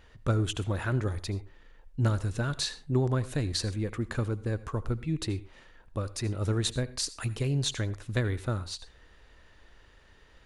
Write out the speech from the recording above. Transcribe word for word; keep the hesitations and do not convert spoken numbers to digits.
boast of my handwriting. Neither that nor my face have yet recovered their proper beauty, but in other respects I gain strength very fast.